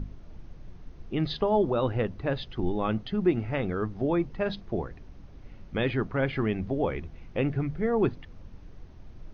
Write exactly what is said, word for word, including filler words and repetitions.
Install wellhead test tool on tubing hanger void test port. Measure pressure in void and compare with